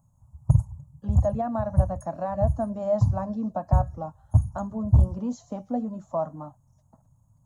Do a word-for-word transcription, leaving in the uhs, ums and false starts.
L'italià marbre de Carrara també és blanc i impecable, amb un tint gris feble i uniforme.